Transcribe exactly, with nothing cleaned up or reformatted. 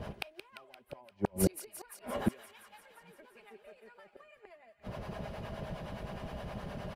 My wife called you already. Yeah.